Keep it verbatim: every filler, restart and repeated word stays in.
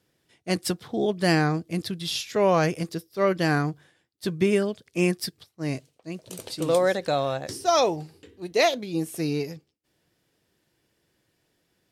and to pull down and to destroy and to throw down, to build and to plant. Thank you, Jesus. Glory to God. So, with that being said,